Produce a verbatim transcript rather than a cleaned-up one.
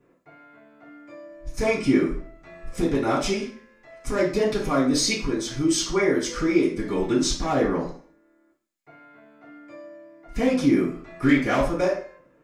Thank you, Fibonacci, for identifying the sequence whose squares create the golden spiral. Thank you, Greek alphabet,